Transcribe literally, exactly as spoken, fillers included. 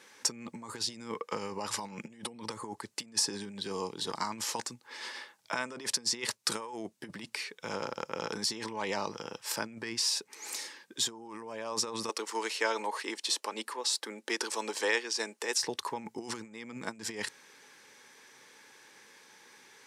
magazine, uh, waarvan Nu Donderdag ook het tiende seizoen zou, zou aanvatten. En dat heeft een zeer trouw publiek, uh, een zeer loyale fanbase. Zo loyaal zelfs dat er vorig jaar nog eventjes paniek was toen Peter van de Veire zijn tijdslot kwam overnemen en de V R T